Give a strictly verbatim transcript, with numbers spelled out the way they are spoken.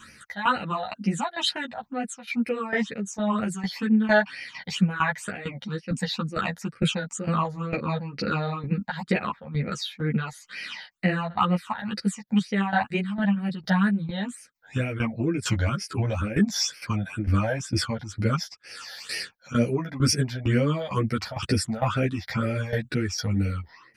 Klar, aber die Sonne scheint auch mal zwischendurch und so. Also, ich finde, ich mag's eigentlich und sich schon so einzukuscheln zu Hause und, ähm, hat ja auch irgendwie was Schönes. Ähm, aber vor allem interessiert mich ja, wen haben wir denn heute da, Nils? Ja, wir haben Ole zu Gast. Ole Heinz von Envise ist heute zu Gast. Äh, Ole, du bist Ingenieur und betrachtest Nachhaltigkeit durch so eine